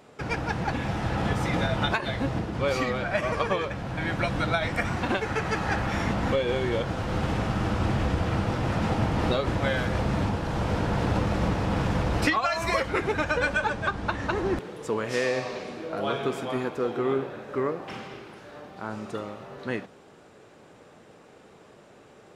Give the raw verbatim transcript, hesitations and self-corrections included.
You see the hashtag? Wait, wait, wait. Oh, oh. Let me block the light. Wait, there we go. Nope. Wait, wait. Oh. So we're here at Little City Hotel Guru, Guru, and uh, mate.